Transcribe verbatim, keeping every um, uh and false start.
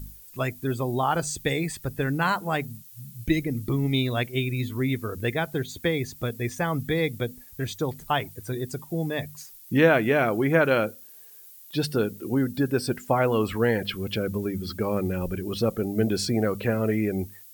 like there's a lot of space, but they're not like big and boomy like eighties reverb. They got their space, but they sound big, but they're still tight. It's a it's a cool mix. Yeah, yeah. We had a just a we did this at Philo's Ranch, which I believe is gone now, but it was up in Mendocino County, and